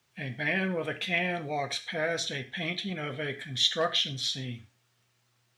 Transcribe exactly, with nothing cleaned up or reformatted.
A man with a can walks past a painting of a construction scene.